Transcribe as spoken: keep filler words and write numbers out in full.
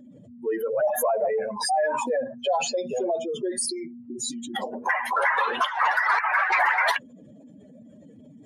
leave at like five a.m. I understand. Josh, thank you so much. It was great to see you. Good to see you too.